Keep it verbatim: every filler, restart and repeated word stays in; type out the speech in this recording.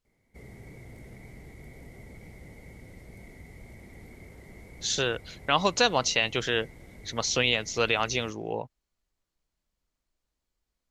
是，然后再往前就是什么孙燕姿、梁静茹，